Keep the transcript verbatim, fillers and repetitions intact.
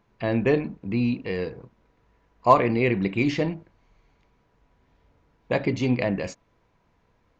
and then the uh, R N A replication, packaging and